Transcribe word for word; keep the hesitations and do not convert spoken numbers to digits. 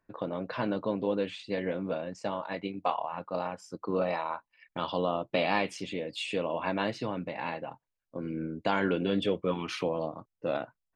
可能看的更多的是些人文，像爱丁堡啊、格拉斯哥呀，然后了北爱其实也去了，我还蛮喜欢北爱的。嗯，当然伦敦就不用说了，对。